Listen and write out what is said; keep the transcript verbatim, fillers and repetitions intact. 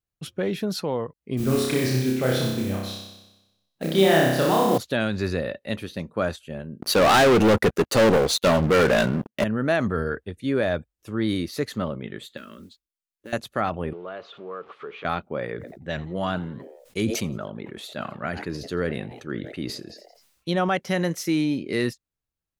those patients, or in those cases you try something else? Again, so mobile stones is an interesting question. So I would look at the total stone burden. And remember, if you have three six millimeter stones, that's probably less work for Shockwave than one eighteen millimeter stone, right? Because it's already in three pieces. You know, my tendency is